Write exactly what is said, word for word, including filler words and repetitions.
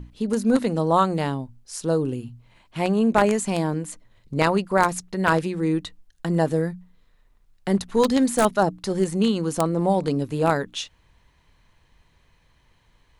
He was moving along now, slowly, hanging by his hands. Now he grasped an ivy root, another, and pulled himself up till his knee was on the molding of the arch.